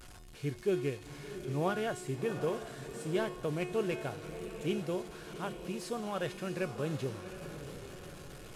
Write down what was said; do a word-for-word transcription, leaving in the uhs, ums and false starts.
ᱦᱤᱨᱠᱟᱹᱜᱮ, ᱱᱚᱣᱟ ᱨᱮᱭᱟᱜ ᱥᱤᱵᱤᱞ ᱫᱚ ᱥᱤᱭᱟ ᱴᱚᱢᱮᱴᱳ ᱞᱮᱠᱟ ᱾ ᱤᱧ ᱫᱚ ᱟᱨ ᱛᱤᱥ ᱦᱚᱸ ᱱᱚᱣᱟ ᱨᱮᱥᱴᱩᱨᱮᱱᱴ ᱨᱮ ᱵᱟᱹᱧ ᱡᱚᱢᱟ ᱾